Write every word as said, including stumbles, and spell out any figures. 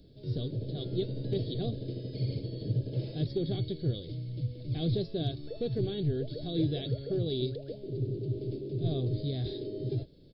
So tell, yep, fifty health. Let's go talk to Curly. That was just a quick reminder to tell you that Curly... Oh, yeah.